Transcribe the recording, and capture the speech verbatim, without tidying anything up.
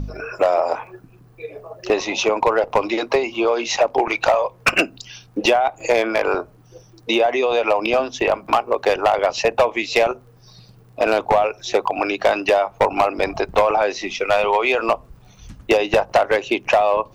la decisión correspondiente y hoy se ha publicado ya en el Diario de la Unión, se llama lo que es la Gaceta Oficial, en el cual se comunican ya formalmente todas las decisiones del gobierno y ahí ya está registrado